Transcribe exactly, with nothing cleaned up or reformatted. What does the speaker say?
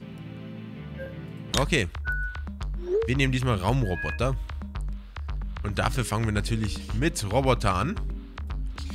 Okay. Wir nehmen diesmal Raumroboter. Und dafür fangen wir natürlich mit Roboter an.